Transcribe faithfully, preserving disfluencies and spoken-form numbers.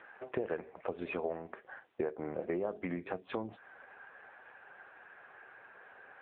der Rentenversicherung werden Rehabilitations-